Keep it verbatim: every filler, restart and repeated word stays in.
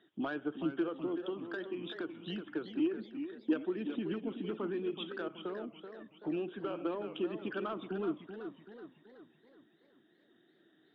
Mas, assim, Mas, pela todas as características físicas dele, e a Polícia Civil conseguiu fazer a identificação como um cidadão que ele fica nas ruas.